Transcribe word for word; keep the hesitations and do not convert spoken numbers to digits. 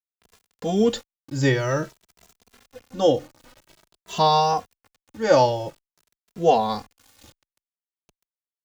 put there no 하려와